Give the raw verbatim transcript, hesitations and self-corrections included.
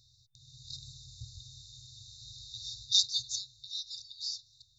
Ждите, я вернусь.